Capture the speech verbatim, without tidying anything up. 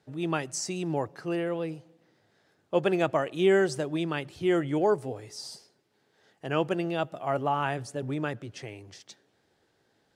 we might see more clearly, opening up our ears that we might hear your voice, and opening up our lives that we might be changed.